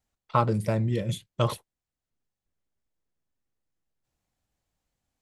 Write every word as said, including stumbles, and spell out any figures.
哈登三面，然后